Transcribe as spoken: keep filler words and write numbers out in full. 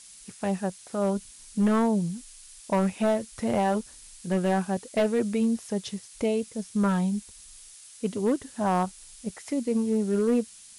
if I had thought, known, or heard tell that there had ever been such a state as mine, it would have exceedingly relieved